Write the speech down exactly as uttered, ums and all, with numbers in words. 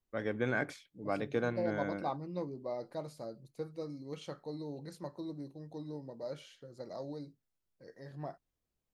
فجايب لنا اكل وبعد عشان كده كده لما بطلع ان منه بيبقى كارثة، بتفضل وشك كله وجسمك كله بيكون كله ما بقاش زي الأول، إغماء.